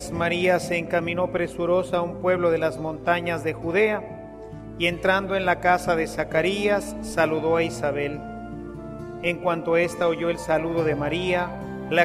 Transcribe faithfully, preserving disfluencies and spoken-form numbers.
María se encaminó presurosa a un pueblo de las montañas de Judea y entrando en la casa de Zacarías saludó a Isabel. En cuanto ésta oyó el saludo de María,